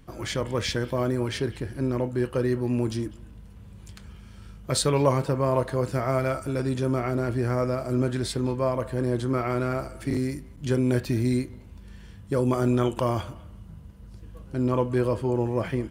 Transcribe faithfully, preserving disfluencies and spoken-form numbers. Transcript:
وشر الشيطان وشركه إن ربي قريب مجيب. أسأل الله تبارك وتعالى الذي جمعنا في هذا المجلس المبارك أن يجمعنا في جنته يوم أن نلقاه إن ربي غفور رحيم.